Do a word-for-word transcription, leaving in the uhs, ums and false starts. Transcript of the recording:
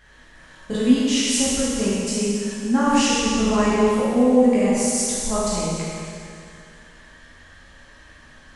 But of each separate deity, enough should be provided for all the guests to partake.